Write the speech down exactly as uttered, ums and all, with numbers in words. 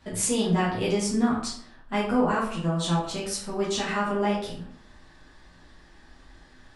But seeing that it is not, I go after those objects for which I have a liking.